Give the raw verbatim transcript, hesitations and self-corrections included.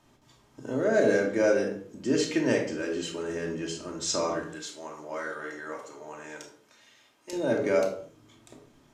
All right, I've got it disconnected. I just went ahead and just unsoldered this one wire right here off the one end. And I've got